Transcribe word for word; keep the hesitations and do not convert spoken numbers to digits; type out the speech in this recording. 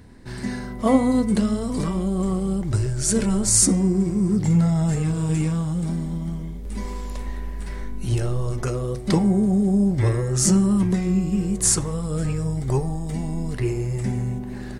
Отдала безрассудная я, я готова забыть свое горе,